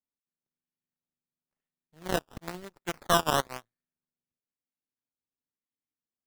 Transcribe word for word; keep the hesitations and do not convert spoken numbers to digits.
Нет, сменить персонажа.